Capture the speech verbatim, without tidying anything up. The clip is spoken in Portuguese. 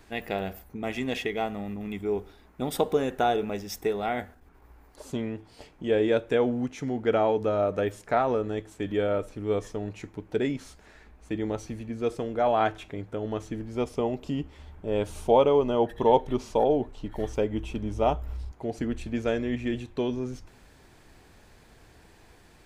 Né, cara? Imagina chegar num, num nível não só planetário, mas estelar. Sim, e aí até o último grau da, da escala, né, que seria a civilização tipo três, seria uma civilização galáctica, então uma civilização que, é, fora, né, o próprio Sol, que consegue utilizar, consegue utilizar a energia de todas as